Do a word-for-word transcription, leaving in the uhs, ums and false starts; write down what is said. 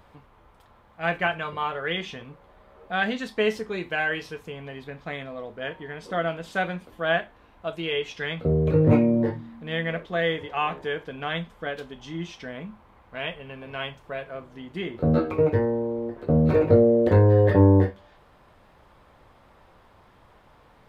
I've got no moderation. Uh, he just basically varies the theme that he's been playing a little bit. You're going to start on the seventh fret of the A string, and then you're going to play the octave, the ninth fret of the G string, right, and then the ninth fret of the D.